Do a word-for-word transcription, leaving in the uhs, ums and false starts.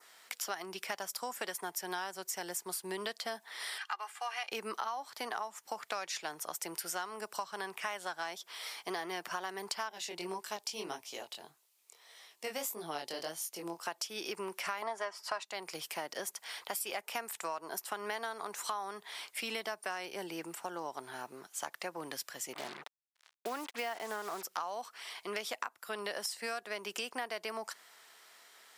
zwar in die Katastrophe des Nationalsozialismus mündete, aber vorher eben auch den Aufbruch Deutschlands aus dem zusammengebrochenen Kaiserreich in eine parlamentarische Demokratie markierte. Wir wissen heute, dass Demokratie eben keine Selbstverständlichkeit ist, dass sie erkämpft worden ist von Männern und Frauen, viele dabei ihr Leben verloren haben, sagt der Bundespräsident. Und wir erinnern uns auch, in welche Abgründe es führt, wenn die Gegner der Demokratie